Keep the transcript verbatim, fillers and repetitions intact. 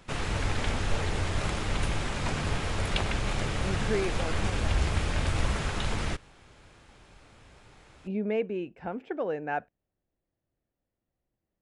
You may be comfortable in that.